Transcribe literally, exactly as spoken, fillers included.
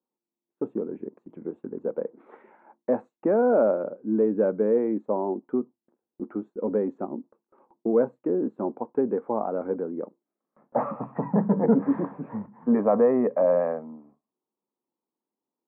sociologique, si tu veux, sur les abeilles. Est-ce que les abeilles sont toutes ou tous obéissantes, ou est-ce qu'elles sont portées des fois à la rébellion? Les abeilles, euh,